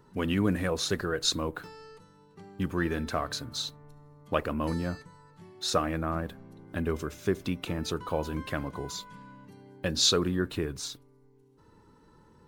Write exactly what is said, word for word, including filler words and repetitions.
When you inhale cigarette smoke, you breathe in toxins like ammonia, cyanide, and over fifty cancer-causing chemicals. And so do your kids.